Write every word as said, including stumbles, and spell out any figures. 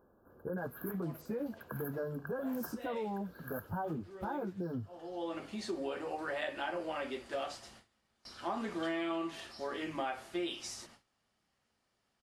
yana cikin bincike da gangan ya ci karo da fayil fayil din. A hole in a piece of wood overhead, and I don't want to get dust on the ground or in my face.